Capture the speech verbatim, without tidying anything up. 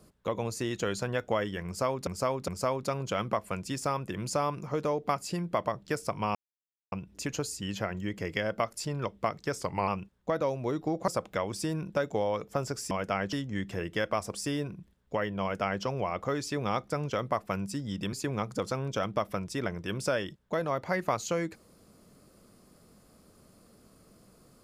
該公司最新一季營收淨收淨收增長百分之三點三，去到八千八百一十萬，超出市場預期嘅八千六百一十萬。季度每股虧十九仙，低過分析師內大之預期嘅八十仙。季內大中華區銷額增長百分之二點，銷額就增長百分之零點四。季內批發需